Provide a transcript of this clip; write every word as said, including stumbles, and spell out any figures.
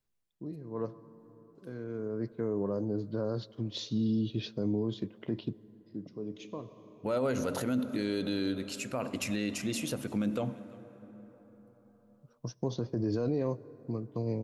Oui, voilà. Euh, avec euh, voilà, Nasdaq, Tulsi, Ramos et toute l'équipe. Tu, tu vois de qui je parle. Ouais, ouais, je vois très bien de, de, de qui tu parles. Et tu les, tu les suis, ça fait combien de temps? Franchement, ça fait des années, hein. Maintenant,